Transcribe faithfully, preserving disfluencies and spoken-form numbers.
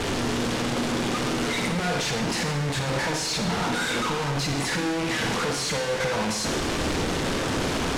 Merchant turned to a customer who wanted three crystal pearls.